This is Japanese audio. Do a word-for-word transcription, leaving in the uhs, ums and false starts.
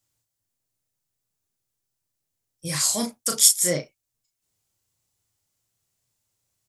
いや、ほんときつい。